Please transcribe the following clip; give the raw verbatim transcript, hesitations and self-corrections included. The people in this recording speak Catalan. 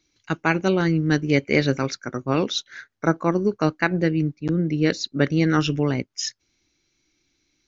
A part de la immediatesa dels caragols, recordo que al cap de vint-i-un dies venien els bolets.